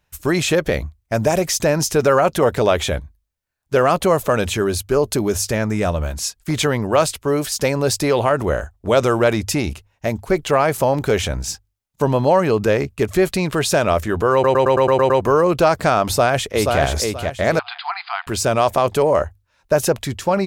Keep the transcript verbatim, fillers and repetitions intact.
free shipping, and that extends to their outdoor collection. Their outdoor furniture is built to withstand the elements, featuring rust-proof stainless steel hardware, weather-ready teak, and quick-dry foam cushions. For Memorial Day, get fifteen percent off your Burrow, burrow.com slash ACAST and up to twenty-five percent off outdoor. That's up to twenty